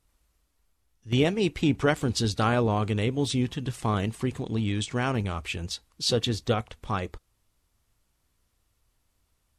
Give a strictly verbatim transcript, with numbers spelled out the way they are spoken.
The M E P Preferences dialog enables you to define frequently used routing options, such as duct pipe.